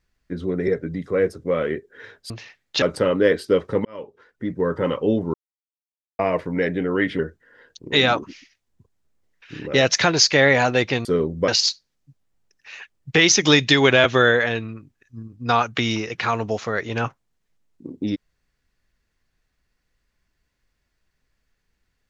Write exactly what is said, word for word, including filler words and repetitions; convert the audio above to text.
is when they have to declassify it. So by the time that stuff come out, people are kind of over uh, from that generation. Yeah. Like, yeah, it's kind of scary how they can so, but, just basically do whatever and not be accountable for it, you know? Yeah.